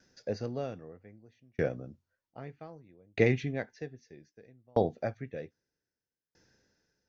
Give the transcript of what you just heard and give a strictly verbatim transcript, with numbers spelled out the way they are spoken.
As a learner of English and German, I value engaging activities that involve everyday